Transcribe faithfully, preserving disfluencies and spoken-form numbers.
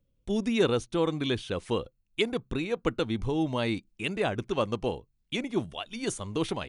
പുതിയ റെസ്റ്റോറന്റിലെ ഷെഫ് എന്റെ പ്രിയപ്പെട്ട വിഭവവുമായി എന്റെ അടുത്ത് വന്നപ്പോ എനിക്ക് വലിയ സന്തോഷമായി.